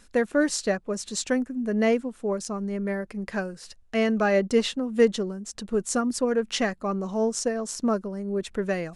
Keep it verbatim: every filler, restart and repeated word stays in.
Their first step was to strengthen the naval force on the American coast, and by additional vigilance to put some sort of check on the wholesale smuggling which prevailed.